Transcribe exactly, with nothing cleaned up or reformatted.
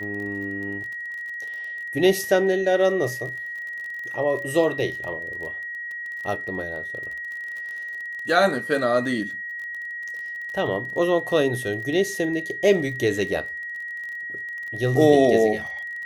Hmm. Güneş sistemleriyle aran nasıl? Ama zor değil ama bu. Aklıma gelen soru. Yani fena değil. Tamam. O zaman kolayını söyleyeyim. Güneş sistemindeki en büyük gezegen. Yıldız değil, Oo. gezegen.